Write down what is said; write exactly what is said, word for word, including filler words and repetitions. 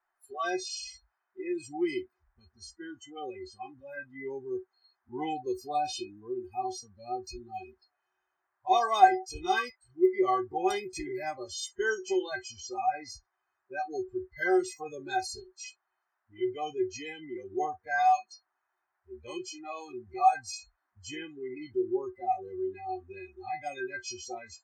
flesh is weak, but the Spirit's willing. So I'm glad you overruled the flesh and we're in the house of God tonight. All right, tonight we are going to have a spiritual exercise that will prepare us for the message. You go to the gym, you work out, and don't you know, in God's gym we need to work out every now and then. I got an exercise